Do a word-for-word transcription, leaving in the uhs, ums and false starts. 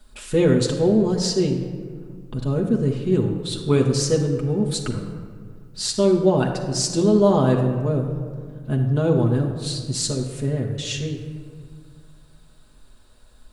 Fairest of all I see, but over the hills where the seven dwarfs dwell, Snow White is still alive and well, and no one else is so fair as she.